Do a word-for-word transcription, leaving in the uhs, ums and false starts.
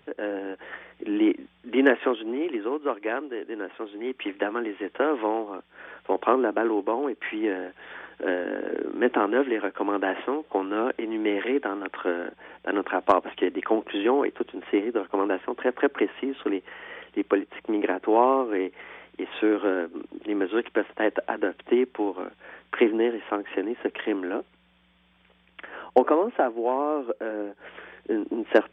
euh, les, les Nations Unies, les autres organes des, des Nations Unies, et puis évidemment les États vont, vont prendre la balle au bond et puis euh, euh, mettre en œuvre les recommandations qu'on a énumérées dans notre, dans notre rapport, parce qu'il y a des conclusions et toute une série de recommandations très, très précises sur les, les politiques migratoires et, et sur euh, les mesures qui peuvent être adoptées pour euh, prévenir et sanctionner ce crime-là. On commence à voir euh, une, une certaine